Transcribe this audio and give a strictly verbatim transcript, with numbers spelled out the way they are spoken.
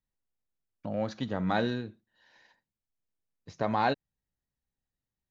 No, es que Yamal está mal.